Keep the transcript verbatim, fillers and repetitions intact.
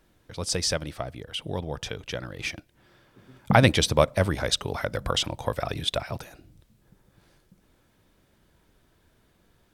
let's say seventy-five years, World War Two generation. I think just about every high school had their personal core values dialed in.